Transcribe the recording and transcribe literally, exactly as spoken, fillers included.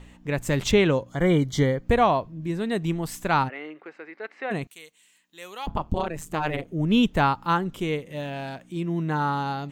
grazie al cielo regge, però bisogna dimostrare in questa situazione che l'Europa può restare unita anche eh, in una